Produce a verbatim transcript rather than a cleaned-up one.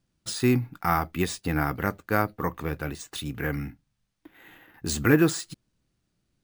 si a pěstěná bratka prokvétaly stříbrem. Z bledostí